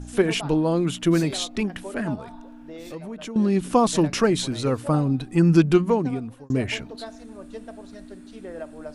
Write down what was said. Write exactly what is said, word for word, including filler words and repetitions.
fish belongs to an extinct family, of which only fossil traces are found in the Devonian formations.